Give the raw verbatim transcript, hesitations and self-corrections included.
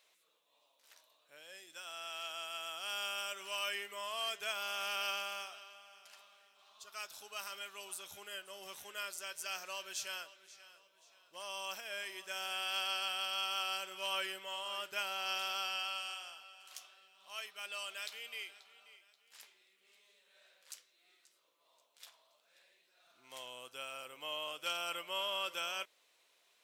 حیدر وای مادر. چقدر خوبه همه روزه خونه نوح خونه حضرت زهرا بشن. وا حیدر وای مادر. آی بلا نبینی مادر مادر مادر.